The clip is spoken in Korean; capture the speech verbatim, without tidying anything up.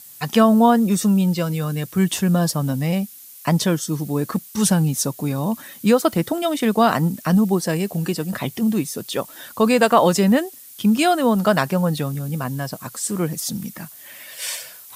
나경원, 유승민 전 의원의 불출마 선언에 안철수 후보의 급부상이 있었고요. 이어서 대통령실과 안, 안 후보 사이에 공개적인 갈등도 있었죠. 거기에다가 어제는 김기현 의원과 나경원 전 의원이 만나서 악수를 했습니다.